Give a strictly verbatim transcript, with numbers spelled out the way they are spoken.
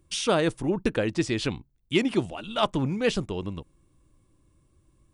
ഫ്രഷായ fruit കഴിച്ച ശേഷം എനിക്ക് വല്ലാത്ത ഉന്മേഷം തോന്നുന്നു.